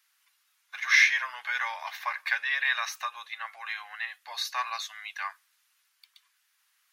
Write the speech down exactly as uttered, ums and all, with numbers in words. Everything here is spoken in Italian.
Riuscirono però a far cadere la statua di Napoleone posta alla sommità.